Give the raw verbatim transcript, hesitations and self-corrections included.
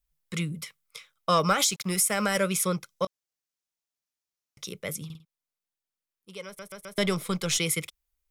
prűd. A másik nő számára viszont a képezi. Igen, az, az, az nagyon fontos részét